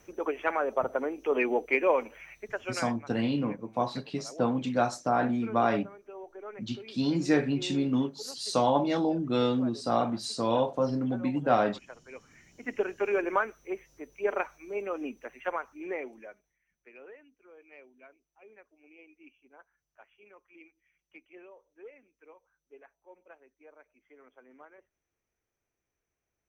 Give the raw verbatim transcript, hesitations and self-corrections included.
que se chama departamento de Boquerón. Isso é um treino, eu faço questão de gastar ali, vai, de quinze a vinte minutos só me alongando, sabe? Só fazendo mobilidade. Esse território alemão é de terras menonitas, se chama Neuland. Pero dentro de Neuland hay una comunidad indígena, Callino Klim, que quedó dentro de las compras de tierras que hicieron los alemanes